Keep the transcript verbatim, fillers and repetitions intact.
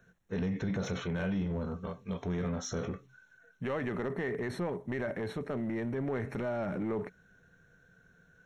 eléctricas al final y bueno, no, no pudieron hacerlo. Yo, yo creo que eso, mira, eso también demuestra lo que